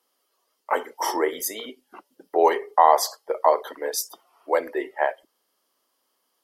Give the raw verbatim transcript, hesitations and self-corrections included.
"Are you crazy?" the boy asked the alchemist when they had.